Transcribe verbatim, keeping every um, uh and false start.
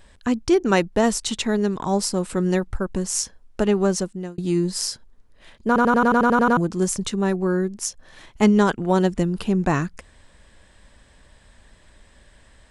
I did my best to turn them also from their purpose, but it was of no use. Not, not, not, not, not, not would listen to my words, and not one of them came back.